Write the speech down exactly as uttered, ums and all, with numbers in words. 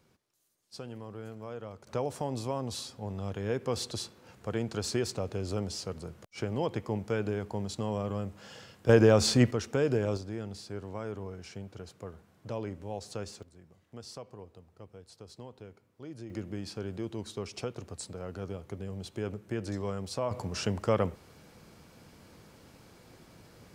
Saņem arvien vairāk telefonu zvanus un arī e-pastus par interesi iestāties zemesardzē. Šie notikumi pēdējie, ko mēs novērojam, pēdējās, īpaši pēdējās dienas ir vairojuši interesi par dalību valsts aizsardzībā. Mēs saprotam, kāpēc tas notiek. Līdzīgi ir bijis arī divi tūkstoši četrpadsmitajā gadā, kad jau mēs piedzīvojam sākumu šim karam.